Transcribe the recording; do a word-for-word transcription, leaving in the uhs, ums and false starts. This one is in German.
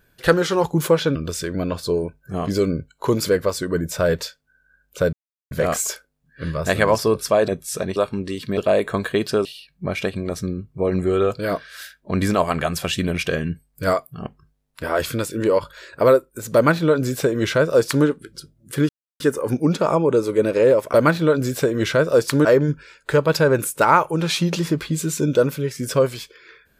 Ich kann mir schon auch gut vorstellen, und das ist irgendwann noch so ja. wie so ein Kunstwerk, was so über die Zeit, Zeit wächst. Ja, im ja ich habe auch so zwei jetzt eigentlich Sachen, die ich mir drei konkrete mal stechen lassen wollen würde. Ja. Und die sind auch an ganz verschiedenen Stellen. Ja. Ja, ja ich finde das irgendwie auch, aber das, bei manchen Leuten sieht's ja irgendwie scheiße aus. Zum Beispiel finde ich jetzt auf dem Unterarm oder so generell, auf, bei manchen Leuten sieht's ja irgendwie scheiße aus. Zum Beispiel bei einem Körperteil, wenn es da unterschiedliche Pieces sind, dann finde ich, sieht's häufig